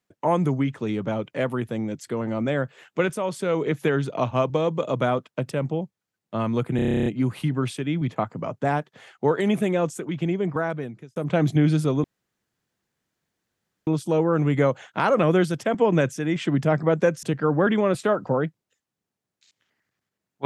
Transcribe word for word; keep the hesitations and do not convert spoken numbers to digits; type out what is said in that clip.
on the weekly about everything that's going on there. But it's also, if there's a hubbub about a temple, um, looking at you, Heber City, we talk about that, or anything else that we can even grab in, because sometimes news is a little, little slower, and we go, I don't know, there's a temple in that city. Should we talk about that sticker? Where do you want to start, Corey?